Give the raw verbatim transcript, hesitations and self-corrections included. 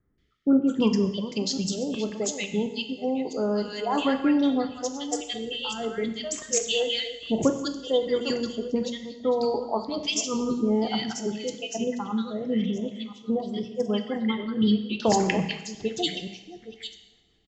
उनकी सिचुएशन समझिए what constraint कि वो अ, they are working in a hospital, they are themselves carriers, वो खुद कुछ जैसे हो सकते हैं। तो ऑब्वियसली हम अ, अपनी हेल्थ के सेक्टर में काम कर रहे हैं, अपना हेल्थ के वर्कर हमारे लिए नीड स्ट्रॉन्ग है, ठीक है?